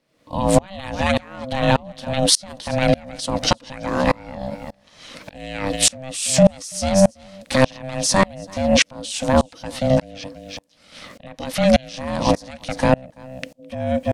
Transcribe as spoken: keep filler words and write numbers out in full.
On voit le regard de l'autre, mais aussi on travaille avec son propre regard. Et euh, tu me sous-estimes. Quand j'amène ça à LinkedIn, je pense souvent au profil des gens. Le profil des gens, on dirait qu'il y a comme deux